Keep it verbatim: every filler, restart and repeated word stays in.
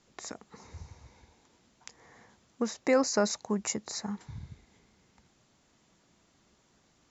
успел соскучиться